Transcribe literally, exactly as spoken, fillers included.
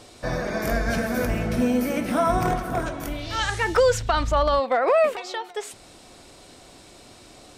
Oh, I've got goosebumps all over. Woo! Finish off this.